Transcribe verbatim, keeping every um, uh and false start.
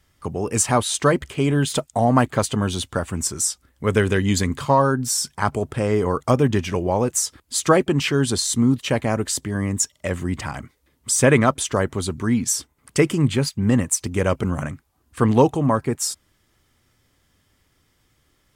is how Stripe caters to all my customers' preferences. Whether they're using cards, Apple Pay, or other digital wallets, Stripe ensures a smooth checkout experience every time. Setting up Stripe was a breeze, taking just minutes to get up and running. From local markets